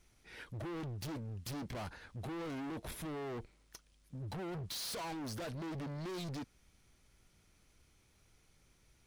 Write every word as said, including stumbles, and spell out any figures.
Go dig deeper. Go look for good songs that maybe made it